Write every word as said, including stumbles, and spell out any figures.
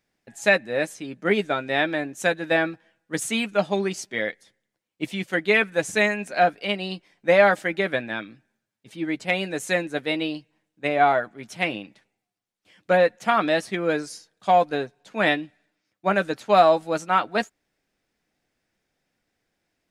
had said this, he breathed on them and said to them, "Receive the Holy Spirit. If you forgive the sins of any, they are forgiven them. If you retain the sins of any, they are retained." But Thomas, who was called the twin, one of the twelve, was not with them.